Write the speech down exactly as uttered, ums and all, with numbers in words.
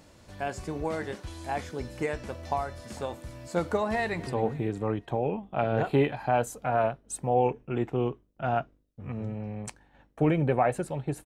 as to where to actually get the parts and so so go ahead and so he is very tall. Uh, yep. He has a small little uh, um, pulling devices on his